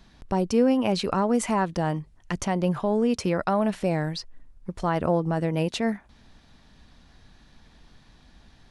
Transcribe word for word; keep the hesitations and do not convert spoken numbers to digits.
"By doing as you always have done, attending wholly to your own affairs," replied Old Mother Nature.